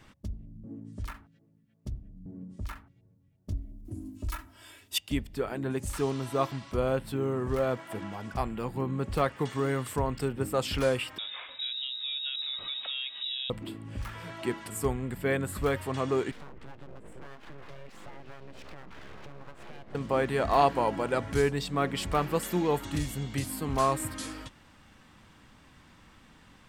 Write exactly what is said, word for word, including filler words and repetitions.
Ich geb dir eine Lektion in Sachen Battle Rap. Wenn man andere mit Taco Brain frontet, ist das schlecht. Gibt es ungefähr eine Swag von Hallo, ich bin bei dir, aber bei der bin ich mal gespannt, was du auf diesem Beat so machst.